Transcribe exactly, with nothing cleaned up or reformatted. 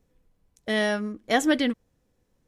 Ähm, erst mit den